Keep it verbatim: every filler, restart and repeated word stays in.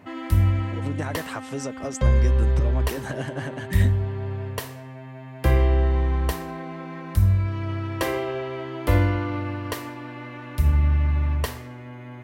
المفروض دي حاجه تحفزك اصلا جدا طالما كده.